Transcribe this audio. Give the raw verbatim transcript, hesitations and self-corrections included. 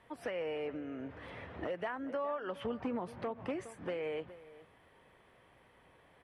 Eh, eh, dando los últimos toques de